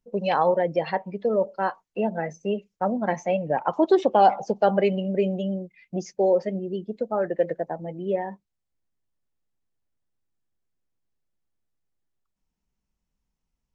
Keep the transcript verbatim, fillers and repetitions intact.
punya aura jahat gitu loh Kak. Iya nggak sih? Kamu ngerasain nggak? Aku tuh suka suka merinding-merinding disco sendiri gitu kalau dekat-dekat sama dia.